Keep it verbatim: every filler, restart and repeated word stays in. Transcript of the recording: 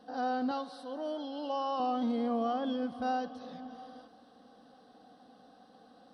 نصر الله والفتح.